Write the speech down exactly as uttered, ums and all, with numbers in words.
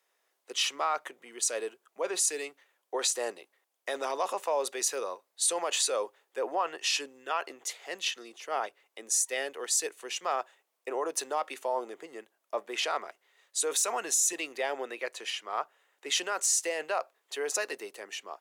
that Shema could be recited whether sitting or standing. And the halacha follows Beis Hillel, so much so that one should not intentionally try and stand or sit for Shema in order to not be following the opinion of Beis Shammai. So if someone is sitting down when they get to Shema, they should not stand up to recite the daytime Shema.